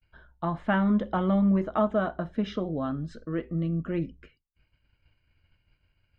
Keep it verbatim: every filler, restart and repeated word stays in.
are found along with other official ones written in Greek.